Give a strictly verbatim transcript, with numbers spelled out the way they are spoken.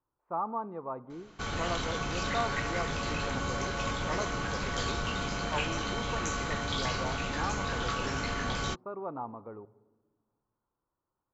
ಸಾಮಾನ್ಯವಾಗಿ ಸ್ಥಳದ ಎಲ್ಲ ಕ್ರಿಯಾಶೀಲತೆಗಳು ಸ್ಥಳಚಿತ್ರಗಳು ಅವು ರೂಪನಿಷ್ಪತ್ತಿಯಾದ ನಾಮಪದಗಳು ಮತ್ತು ಸರ್ವನಾಮಗಳು.